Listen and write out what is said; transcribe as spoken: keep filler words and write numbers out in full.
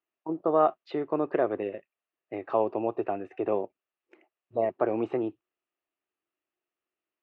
ほんとは中古のクラブで、え、買おうと思ってたんですけど、ま、やっぱりお店に